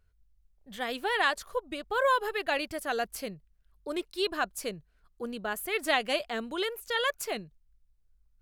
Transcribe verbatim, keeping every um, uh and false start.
Driver আজ খুব বেপরোয়াভাবে গাড়িটা চালাচ্ছেন। উনি কি ভাবছেন উনি বাসের জায়গায় অ্যাম্বুলেন্স চালাচ্ছেন?